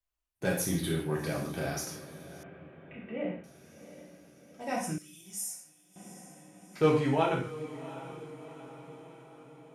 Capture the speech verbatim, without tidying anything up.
That seems to have worked out in the past. It did. I got some bees. So if you want to